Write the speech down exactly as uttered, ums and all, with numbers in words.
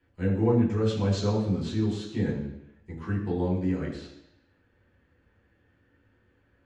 I am going to dress myself in the seal's skin and creep along the ice.